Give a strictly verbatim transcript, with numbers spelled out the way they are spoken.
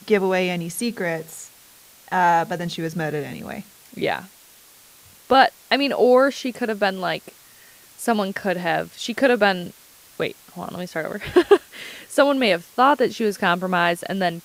give away any secrets, uh, but then she was murdered anyway. Yeah. But, I mean, or she could have been, like, someone could have, she could have been, wait, hold on, let me start over. Someone may have thought that she was compromised and then